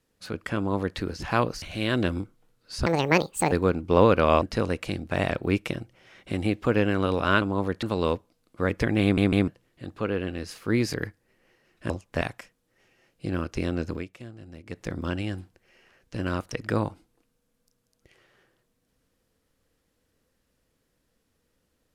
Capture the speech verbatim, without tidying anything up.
would come over to his house, hand him some of their money so they wouldn't blow it all until they came back weekend. And he'd put it in a little envelope, envelope, write their name, name, and put it in his freezer and back, you know, at the end of the weekend, and they get their money, and then off they'd go.